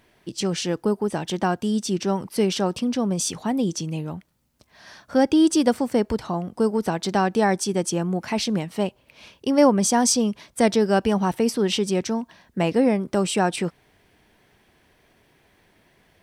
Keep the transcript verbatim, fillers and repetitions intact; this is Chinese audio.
也就是《硅谷早知道》第一季中最受听众们喜欢的一集内容。和第一季的付费不同，《硅谷早知道》第二季的节目开始免费，因为我们相信，在这个变化飞速的世界中，每个人都需要去